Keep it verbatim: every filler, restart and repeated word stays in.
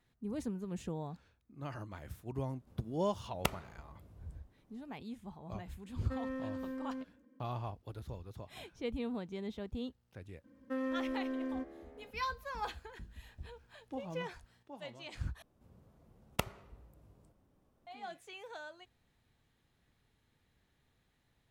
你为什么这么说？那儿买服装多好买啊！你说买衣服好，我、啊、买服装好，好怪。好好好，我的错，我的错。谢谢听众朋友今天的收听，再见。哎呦，你不要这么不好吗？不好吗？再见。没有亲和力。